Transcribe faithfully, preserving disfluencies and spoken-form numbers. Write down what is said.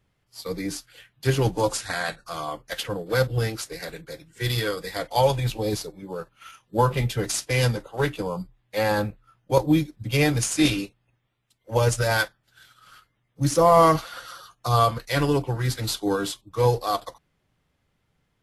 So these digital books had um, external web links, they had embedded video, they had all of these ways that we were working to expand the curriculum. And what we began to see was that we saw um, analytical reasoning scores go up